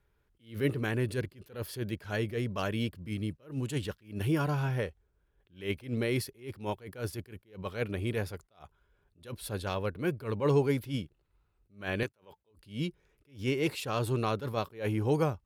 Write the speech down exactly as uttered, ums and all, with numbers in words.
Event manager کی طرف سے دکھائی گئی باریک بینی پر مجھے یقین نہیں آ رہا ہے، لیکن میں اس ایک موقع کا ذکر کیے بغیر نہیں رہ سکتا جب سجاوٹ میں گڑبڑ ہو گئی تھی۔ میں نے توقع کی کہ یہ ایک شاذ و نادر واقعہ ہی ہوگا۔